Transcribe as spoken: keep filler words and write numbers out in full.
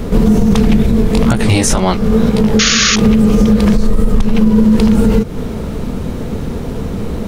I can hear someone.